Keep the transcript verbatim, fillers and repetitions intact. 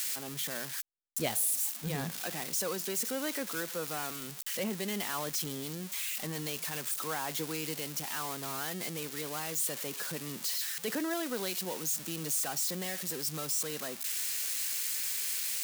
and I'm sure. Yes. Yeah. Mm-hmm. Okay. So it was basically like a group of, um, they had been in Alateen and then they kind of graduated into Al-Anon, and they realized that they couldn't, they couldn't really relate to what was being discussed in there because it was mostly like